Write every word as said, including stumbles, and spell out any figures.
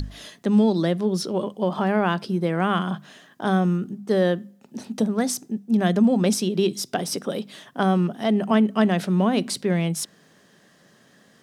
the more levels or, or hierarchy there are, um, the the less, you know, the more messy it is, basically. Um, and I, I know from my experience,